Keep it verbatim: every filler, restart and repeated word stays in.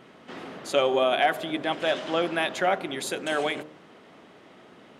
So uh, after you dump that load in that truck and you're sitting there waiting